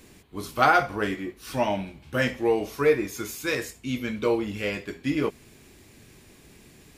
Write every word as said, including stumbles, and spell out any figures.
was vibrated from Bankroll Freddie's success, even though he had the deal.